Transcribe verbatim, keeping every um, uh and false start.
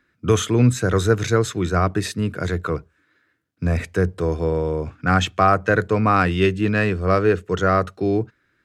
Do slunce rozevřel svůj zápisník a řekl: Nechte toho, náš páter to má jedinej v hlavě v pořádku